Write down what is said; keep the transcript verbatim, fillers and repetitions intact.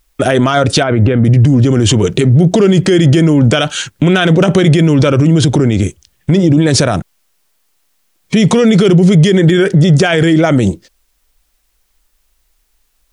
ay maa yor caabi gem bi di duul jëmale suba te bu chroniqueur yi génnewul dara mun naa ne bu rappeur yi génnewul dara duñu mës a chroniquer nit ñi duñu leen seetaan fii chroniqueur bu fi génn di jaay rëy làmmiñ